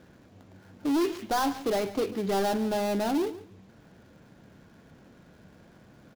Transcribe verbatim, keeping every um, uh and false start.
Which bus should I take to Jalan Mayaanam?